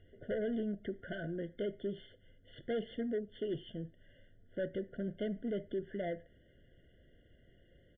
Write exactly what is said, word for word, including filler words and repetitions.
calling to karma, that is special vocation for the contemplative life.